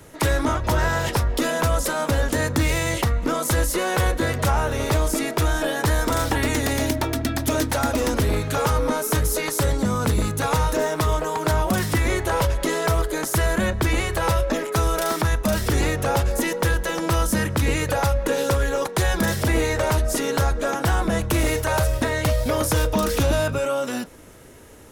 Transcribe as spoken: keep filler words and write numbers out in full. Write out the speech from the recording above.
¿Qué más pues? Quiero saber de ti. No sé si eres de Cali o si tú eres de Madrid. Tú estás bien rica, más sexy señorita. Démonos una vueltita, quiero que se repita. El corazón me palpita, si te tengo cerquita. Te doy lo que me pidas, si las ganas me quitas. Ey, no sé por qué, pero de